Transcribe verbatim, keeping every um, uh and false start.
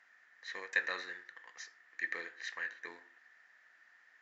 So ten thousand people smile too.